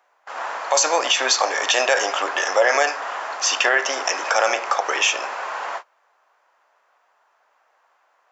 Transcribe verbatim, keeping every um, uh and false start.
Possible issues on the agenda include the environment, security, and economic cooperation.